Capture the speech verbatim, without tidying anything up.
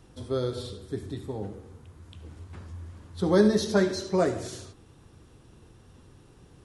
Verse fifty-four. So when this takes place,